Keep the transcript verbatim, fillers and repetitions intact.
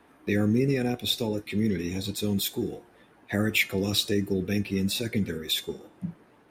The Armenian Apostolic Community has its own school, Harich Calaste Gulbenkian Secondary School.